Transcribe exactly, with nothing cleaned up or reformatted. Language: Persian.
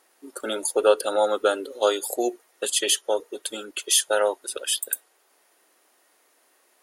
میکنیم خدا تمام بنده های خوب و چشم پاک رو تو این کشور گذاشته.